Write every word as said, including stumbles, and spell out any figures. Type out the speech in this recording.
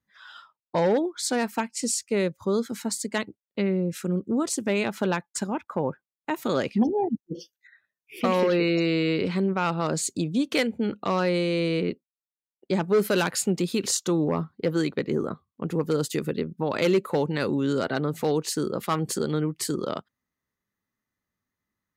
Og så har jeg faktisk øh, prøvet for første gang øh, for nogle uger tilbage at få lagt tarotkort af Frederik. Mm. Og øh, han var her også i weekenden, og øh, jeg har både fået lagt sådan det helt store, jeg ved ikke hvad det hedder, og du har bedre styr for det, hvor alle kortene er ude, og der er noget fortid og fremtid og noget nutid. Og